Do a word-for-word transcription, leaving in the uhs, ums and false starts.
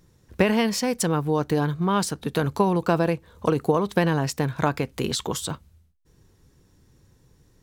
Perheen seitsemänvuotiaan maassatytön koulukaveri oli kuollut venäläisten rakettiiskussa.